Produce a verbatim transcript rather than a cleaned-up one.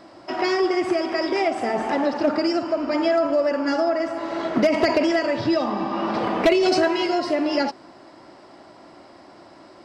Alcaldes y alcaldesas, a nuestros queridos compañeros gobernadores de esta querida región, queridos amigos y amigas.